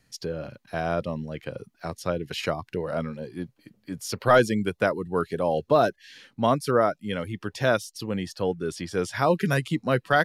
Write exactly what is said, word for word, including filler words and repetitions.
uh, ad on like a outside of a shop door. I don't know. It, it, it's surprising that that would work at all. But Montserrat, you know, he protests when he's told this. He says, "How can I keep my practice